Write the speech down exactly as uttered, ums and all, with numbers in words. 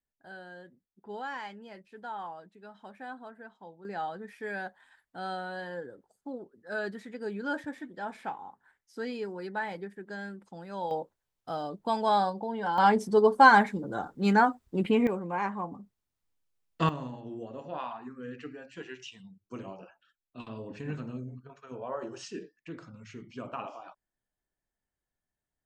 呃，国外你也知道，这个好山好水好无聊，就是呃户呃就是这个娱乐设施比较少，所以我一般也就是跟朋友呃逛逛公园啊，一起做个饭啊什么的。你呢？你平时有什么爱好吗？嗯，我的话，因为这边确实挺无聊的，呃，我平时可能跟朋友玩玩游戏，这可能是比较大的爱好。